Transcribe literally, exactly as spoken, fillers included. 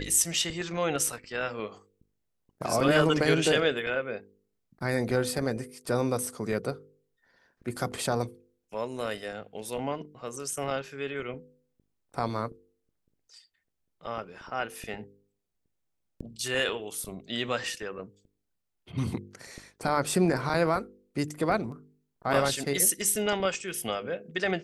İsim şehir mi oynasak yahu? Ya Biz oynayalım, bayağıdır benim de görüşemedik abi. aynen görüşemedik. Canım da sıkılıyordu. Bir kapışalım. Vallahi ya. O zaman hazırsan harfi veriyorum. Tamam. Abi harfin C olsun. İyi başlayalım. Tamam, şimdi hayvan, bitki var mı? Bak Hayvan şimdi şehir. is- isimden başlıyorsun abi. Bilemedikten